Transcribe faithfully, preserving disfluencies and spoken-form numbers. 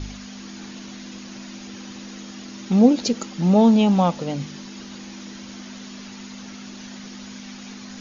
мультик молния маквин